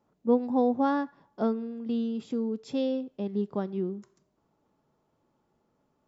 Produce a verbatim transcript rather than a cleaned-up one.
Bong Hiong Hwa, Eng Lee Seok Chee and Lee Kuan Yew